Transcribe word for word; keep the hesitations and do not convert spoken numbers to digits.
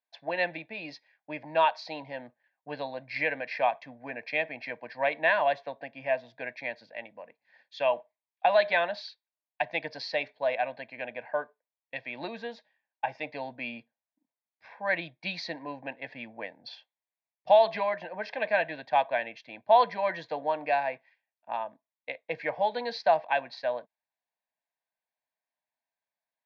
win M V Ps, we've not seen him with a legitimate shot to win a championship, which right now I still think he has as good a chance as anybody. So I like Giannis. I think it's a safe play. I don't think you're going to get hurt if he loses. I think there will be pretty decent movement if he wins. Paul George, we're just going to kind of do the top guy on each team. Paul George is the one guy, um, if you're holding his stuff, I would sell it.